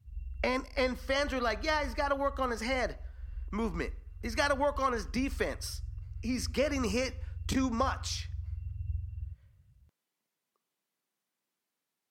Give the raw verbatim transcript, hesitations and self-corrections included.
And and fans are like, yeah, he's got to work on his head movement. He's got to work on his defense. He's getting hit too much.